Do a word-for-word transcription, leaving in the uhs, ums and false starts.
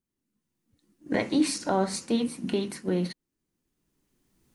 The East or State Gateway